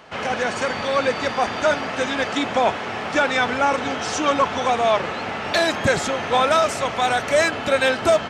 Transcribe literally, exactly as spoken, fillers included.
De hacer goles, que es bastante de un equipo, ya ni hablar de un solo jugador. Este es un golazo para que entre en el top